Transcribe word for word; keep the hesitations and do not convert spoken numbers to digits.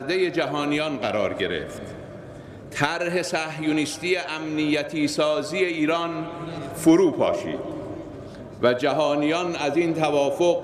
ده جهانیان قرار گرفت. طرح صهیونیستی امنیتی سازی ایران فرو پاشید و جهانیان از این توافق